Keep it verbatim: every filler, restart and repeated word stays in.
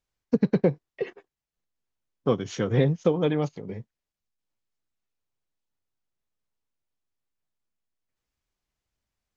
そうですよね。そうなりますよね。